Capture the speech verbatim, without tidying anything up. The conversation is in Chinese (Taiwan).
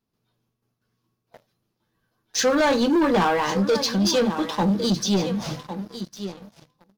除了一目了然地呈现不同意见